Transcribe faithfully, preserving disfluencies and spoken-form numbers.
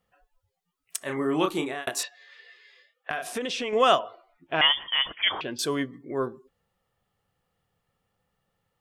And we're looking at at finishing well. And so we, we're